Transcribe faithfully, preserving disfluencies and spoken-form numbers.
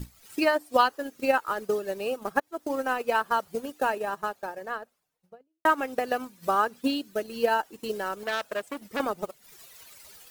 स्वातंत्र्य आंदोलने महत्वपूर्णायाः भूमिकायाः कारणात् बलिया मण्डलं बाघी बलिया इति नाम्ना प्रसिद्धम् अभवत्।